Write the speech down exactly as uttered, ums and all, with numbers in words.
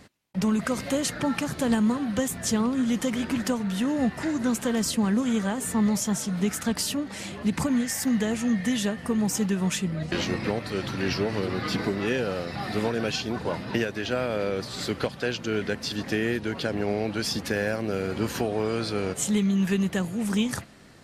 Dans le cortège, pancarte à la main, Bastien, il est agriculteur bio en cours d'installation à Loriras, un ancien site d'extraction. Les premiers sondages ont déjà commencé devant chez lui. Je plante tous les jours le petit pommier euh, devant les machines, quoi. Et il y a déjà euh, ce cortège de, d'activités, de camions, de citernes, de foreuses. Si les mines venaient à rouvrir,